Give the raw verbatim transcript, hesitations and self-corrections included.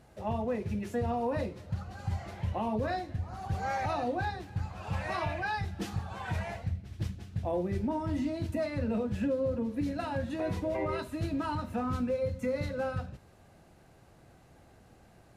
All way. Can you say all way? All way? All way? All way? Oh oui, moi j'étais l'autre jour au village pour voir si ma femme était là.